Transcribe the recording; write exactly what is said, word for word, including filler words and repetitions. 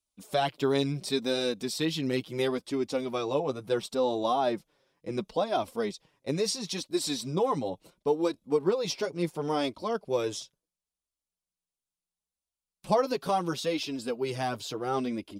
factor into the decision-making there with Tua Tagovailoa that they're still alive in the playoff race. And this is just, this is normal. But what, what really struck me from Ryan Clark was part of the conversations that we have surrounding the